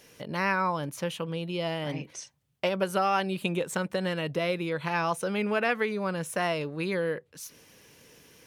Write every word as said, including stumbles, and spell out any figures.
now and social media and right. Amazon, you can get something in a day to your house. I mean, whatever you want to say, we are